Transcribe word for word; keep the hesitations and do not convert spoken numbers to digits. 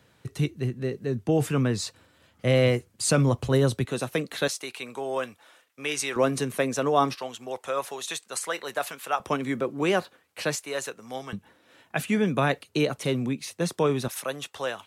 the, the, the, the both of them as uh, similar players, because I think Christie can go and Maisie runs and things. I know Armstrong's more powerful. It's just they're slightly different for that point of view. But where Christie is at the moment, if you went back eight or ten weeks, this boy was a fringe player.